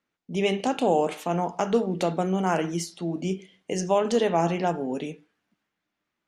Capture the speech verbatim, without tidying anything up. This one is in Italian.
Diventato orfano, ha dovuto abbandonare gli studi e svolgere vari lavori.